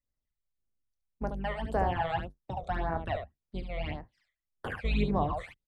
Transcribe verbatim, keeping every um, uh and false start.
มันน่าจะออกมาแบบยังไงอะครีมเหรอ